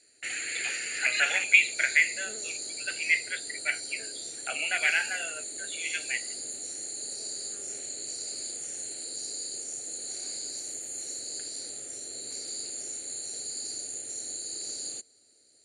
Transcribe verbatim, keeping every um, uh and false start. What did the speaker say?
El segon pis presenta dos grups de finestres tripartides, amb una barana de decoració geomètrica.